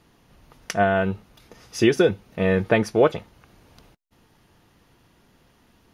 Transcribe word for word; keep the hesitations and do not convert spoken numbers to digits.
And see you soon, and thanks for watching.